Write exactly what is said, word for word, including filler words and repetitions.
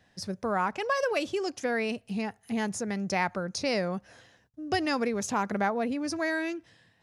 with Barack. And by the way, he looked very ha- handsome and dapper too, but nobody was talking about what he was wearing.